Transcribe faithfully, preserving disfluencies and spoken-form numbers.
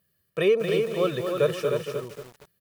प्रेम गीत को लिखकर शुरू।